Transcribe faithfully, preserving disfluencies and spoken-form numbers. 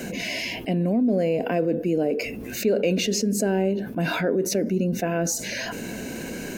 And normally I would be like, feel anxious inside. My heart would start beating fast.